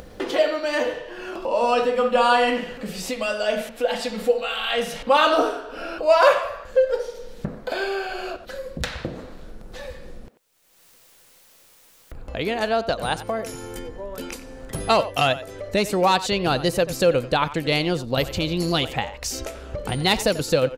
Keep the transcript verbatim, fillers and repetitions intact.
Cameraman, oh, I think I'm dying. If you see my life flashing before my eyes. Mama, what? Are you gonna edit out that last part? Oh, uh, thanks for watching uh, this episode of Doctor Daniel's Life-Changing Life Hacks. On next episode,